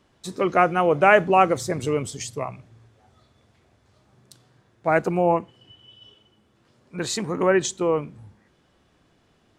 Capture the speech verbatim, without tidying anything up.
только одного. Дай благо всем живым существам. Поэтому Рав Симха говорит, что